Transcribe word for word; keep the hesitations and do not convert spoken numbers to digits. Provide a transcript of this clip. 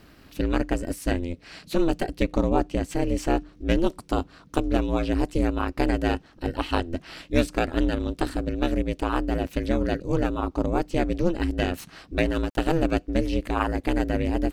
في المركز الثاني، ثم تأتي كرواتيا ثالثة بنقطة قبل مواجهتها مع كندا الأحد. يذكر أن المنتخب المغربي تعادل في الجولة الأولى مع كرواتيا بدون أهداف، بينما تغلبت بلجيكا على كندا بهدف